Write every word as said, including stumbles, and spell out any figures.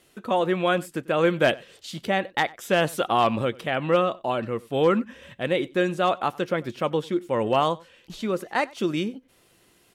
called him once to tell him that she can't access um her camera on her phone, and then it turns out after trying to troubleshoot for a while, she was actually